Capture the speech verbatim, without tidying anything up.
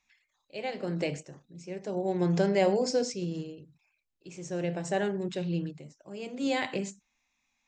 Era el contexto, ¿no es cierto? Hubo un montón de abusos y, y se sobrepasaron muchos límites. Hoy en día es